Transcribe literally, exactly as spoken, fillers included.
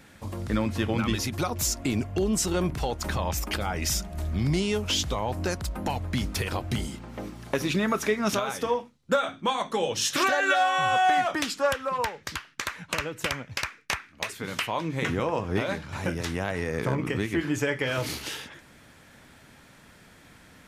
in unsere Runde. Nehmen Sie Platz in unserem Podcast-Kreis. Wir starten Papi-Therapie. Es ist niemand gegen uns als da. Der Marco Streller! Pipi Streller! Hallo zusammen. Was für ein Empfang, hey. Ja, hey. Ei, ei, ei, Danke, ich fühle mich sehr gern.